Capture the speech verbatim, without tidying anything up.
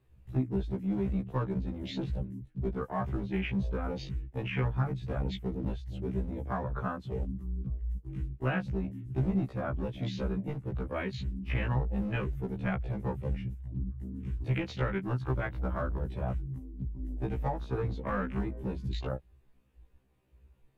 Complete list of U A V plugins in your system with their authorization status and show hide status for the lists within the Apollo console. Lastly, the MIDI tab lets you set an input device, channel, and note for the tap tempo function. To get started, let's go back to the hardware tab. The default settings are a great place to start.